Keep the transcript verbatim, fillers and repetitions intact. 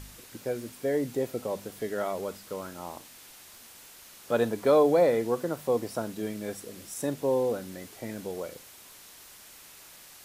because it's very difficult to figure out what's going on. But in the Go way, we're going to focus on doing this in a simple and maintainable way.